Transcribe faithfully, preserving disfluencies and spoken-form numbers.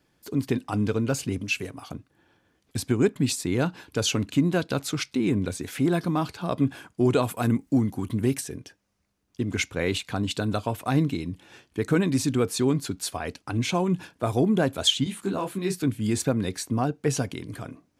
und den anderen das Leben schwer machen. Es berührt mich sehr, dass schon Kinder dazu stehen, dass sie Fehler gemacht haben oder auf einem unguten Weg sind. Im Gespräch kann ich dann darauf eingehen. Wir können die Situation zu zweit anschauen, warum da etwas schiefgelaufen ist und wie es beim nächsten Mal besser gehen kann.